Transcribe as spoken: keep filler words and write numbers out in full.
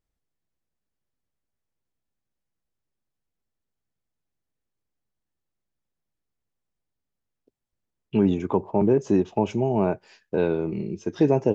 Oui, je comprends bien. C'est franchement, euh, euh, c'est très intéressant